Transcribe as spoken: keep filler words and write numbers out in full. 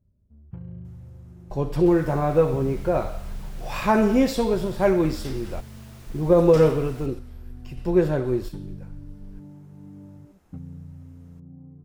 고통을 당하다 보니까 환희 속에서 살고 있습니다. 누가 뭐라 그러든 기쁘게 살고 있습니다.